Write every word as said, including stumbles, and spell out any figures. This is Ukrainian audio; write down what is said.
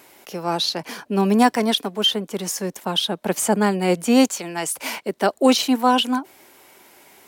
ваши. Но меня, конечно, больше интересует ваша профессиональная деятельность. Это очень важно.